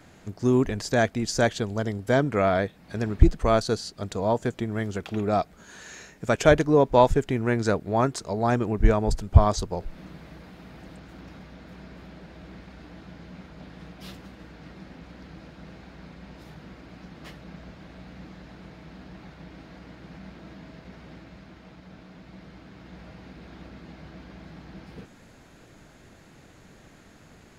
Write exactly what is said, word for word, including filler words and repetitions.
glued and stacked each section, letting them dry, and then repeat the process until all fifteen rings are glued up. If I tried to glue up all fifteen rings at once, alignment would be almost impossible.